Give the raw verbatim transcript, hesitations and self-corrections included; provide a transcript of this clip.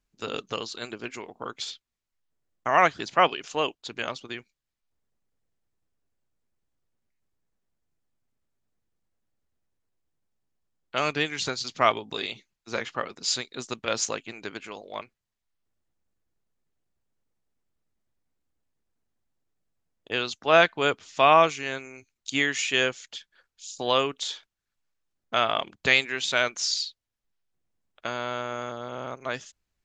the those individual quirks. Ironically, it's probably a float, to be honest with you. Oh, Danger Sense is probably is actually probably the sing is the best like individual one. It was Black Whip, Fajin, Gear Shift, Float, um, Danger Sense, uh, and I